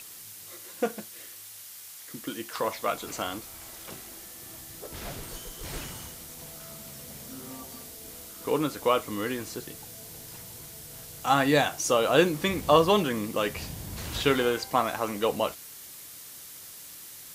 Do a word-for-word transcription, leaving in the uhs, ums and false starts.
Completely crushed Ratchet's hand. Coordinates acquired from Meridian City. Ah, yeah, so I didn't think, I was wondering, like, surely this planet hasn't got much